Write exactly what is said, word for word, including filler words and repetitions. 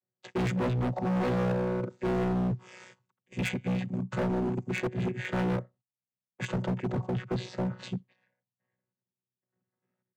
Et je bosse beaucoup, euh, et, et je, et je, comme, je, je, je, je, je t'entends plus par contre, je sais pas si c'est un petit.